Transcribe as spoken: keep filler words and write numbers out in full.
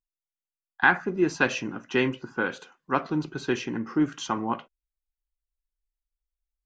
After the accession of James the First, Rutland's position improved somewhat.